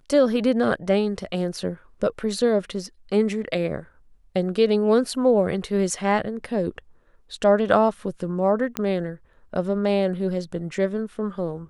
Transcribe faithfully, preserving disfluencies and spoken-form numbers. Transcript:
Still he did not deign to answer, but preserved his injured air, and getting once more into his hat and coat, started off with the martyred manner of a man who has been driven from home.